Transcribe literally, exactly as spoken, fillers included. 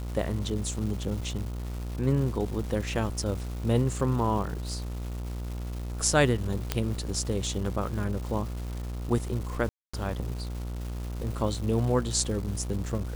the engines from the junction mingled with their shouts of, "Men from Mars!" Excited men came into the station about nine o'clock with incredible tidings, and caused no more disturbance than drunkards.